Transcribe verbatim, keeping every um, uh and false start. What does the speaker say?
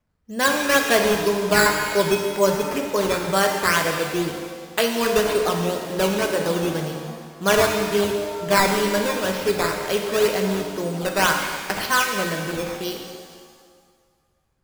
ꯅꯪꯅ ꯀꯔꯤꯒꯨꯝꯕ COVID positive ꯑꯣꯏꯔꯝꯕ ꯇꯥꯔꯕꯗꯤ ꯑꯩꯉꯣꯟꯗꯁꯨ ꯑꯃꯨꯛ ꯂꯧꯅꯒꯗꯧꯔꯤꯕꯅꯤ꯫ ꯃꯔꯝꯗꯤ ꯒꯥꯔꯤ ꯃꯅꯨꯡ ꯑꯁꯤꯗ ꯑꯩꯈꯣꯏ ꯑꯅꯤ ꯇꯣꯡꯂꯒ ꯑꯁꯥꯡꯕ ꯂꯝꯕꯤ ꯑꯁꯤ